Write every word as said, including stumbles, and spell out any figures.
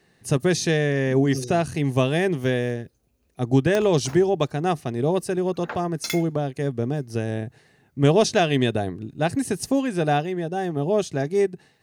צפה שהוא יפתח עם ורן ואגודלו, שבירו בכנף. אני לא רוצה לראות עוד פעם את ספורי בהרכב, באמת, זה מראש להרים ידיים. להכניס את ספורי זה להרים ידיים מראש, להגיד,